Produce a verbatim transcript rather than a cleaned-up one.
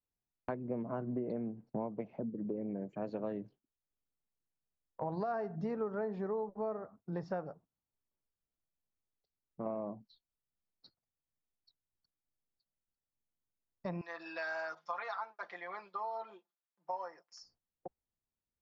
حاج معاه البي ام، هو بيحب البي ام مش عايز يغير. والله اديله الرينج روفر لسبب. اه. ان ال- الطريق عندك اليومين دول بايظ.